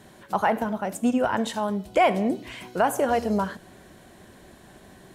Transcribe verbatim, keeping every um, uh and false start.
auch einfach noch als Video anschauen, denn was wir heute machen,